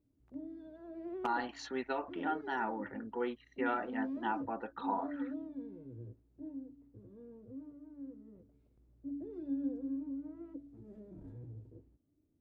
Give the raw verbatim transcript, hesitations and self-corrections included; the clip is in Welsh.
Mae swyddogion nawr yn gweithio i adnabod y corff.